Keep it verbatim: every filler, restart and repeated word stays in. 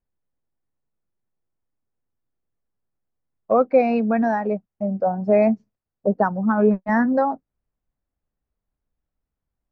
Ok, bueno, dale. Entonces, estamos hablando.